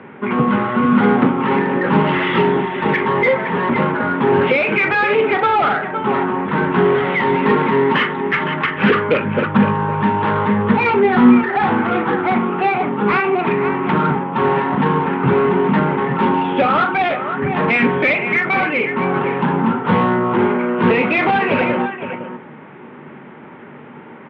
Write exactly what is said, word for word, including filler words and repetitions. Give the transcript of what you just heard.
Shake your booty some more. Stop it and shake your booty. Shake your booty.